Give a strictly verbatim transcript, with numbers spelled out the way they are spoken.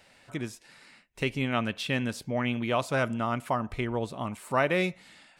It is taking it on the chin this morning. We also have non-farm payrolls on Friday.